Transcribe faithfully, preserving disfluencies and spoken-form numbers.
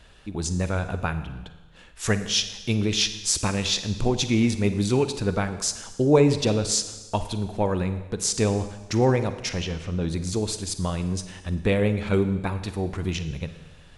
It was never abandoned. French, English, Spanish, and Portuguese made resort to the banks, always jealous, often quarrelling, but still drawing up treasure from those exhaustless mines and bearing home bountiful provision again.